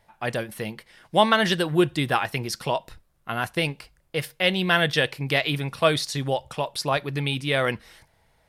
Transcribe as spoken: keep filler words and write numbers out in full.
I don't think. One manager that would do that, I think, is Klopp. And I think if any manager can get even close to what Klopp's like with the media and